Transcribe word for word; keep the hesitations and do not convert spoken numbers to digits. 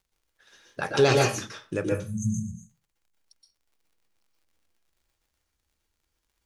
La clásica. La...